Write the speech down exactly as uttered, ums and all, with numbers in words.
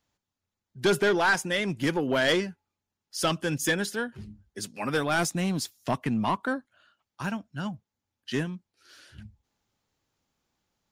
Does their last name give away something sinister? Is one of their last names fucking Mocker? I don't know. Jim?